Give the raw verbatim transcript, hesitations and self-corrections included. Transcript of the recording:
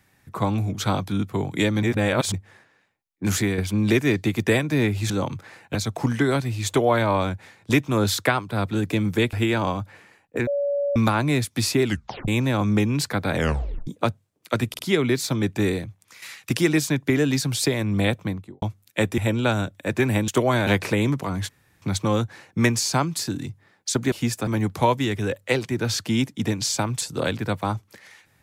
kongehus har at byde på. Jamen, det er også, nu siger jeg, sådan lidt dekadente historier om, altså kulørte historier, og lidt noget skam, der er blevet gemt væk her, og øh, mange specielle grene og mennesker, der er. Og, og det giver jo lidt som et, øh, det giver lidt sådan et billede, ligesom serien Mad Men gjorde, at det handler, at den her historie er reklamebranchen og sådan noget, men samtidig så bliver kister man jo påvirket af alt det, der skete i den samtid, og alt det, der var.